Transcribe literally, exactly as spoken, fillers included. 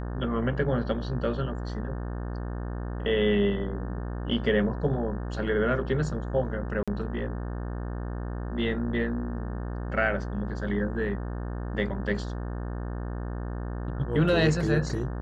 Normalmente cuando estamos sentados en la oficina eh, y queremos como salir de la rutina, hacemos como que preguntas bien, bien, bien raras, como que salidas de, de contexto. Y una Ok, de ok, esas ok. es,